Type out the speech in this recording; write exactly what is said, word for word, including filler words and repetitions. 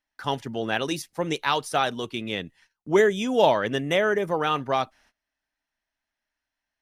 comfortable in that, at least from the outside looking in. Where you are in the narrative around Brock